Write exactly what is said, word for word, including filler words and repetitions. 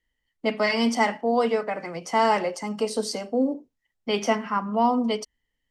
Le pueden echar pollo, carne mechada, le echan queso cebú, le echan jamón, le echan